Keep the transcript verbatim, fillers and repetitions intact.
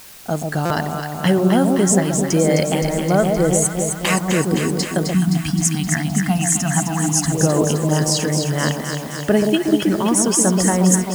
of God. I love this idea, and I love this attribute of being a peacemaker. I think I still have a ways to go in mastering that. But I think we can also sometimes